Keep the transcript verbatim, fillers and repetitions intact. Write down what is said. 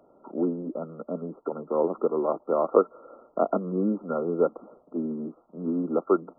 we in, in East Donegal have got a lot to offer. Uh, and news now that the new Lifford